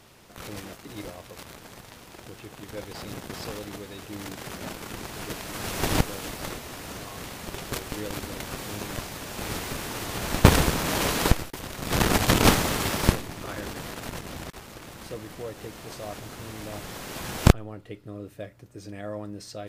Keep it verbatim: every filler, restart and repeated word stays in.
clean enough to eat off of, which if you've ever seen a facility where they do really, really clean environment. So before I take this off and clean it up, I want to take note of the fact that there's an arrow on this side